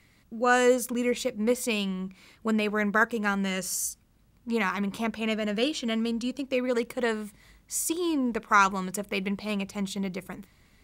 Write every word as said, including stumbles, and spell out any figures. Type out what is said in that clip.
Was leadership missing when they were embarking on this, you know, I mean, campaign of innovation? I mean, do you think they really could have seen the problems if they'd been paying attention to different things?